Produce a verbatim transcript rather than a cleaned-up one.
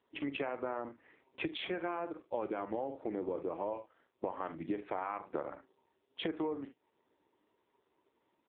میکردم که چقدر آدما و خانواده ها با همدیگه فرق دارن. چطور